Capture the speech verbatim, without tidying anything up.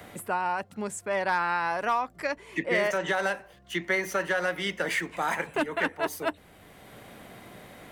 questa atmosfera rock. Ci pensa, eh, già, la, ci pensa già la vita a Shoe Party, io che posso...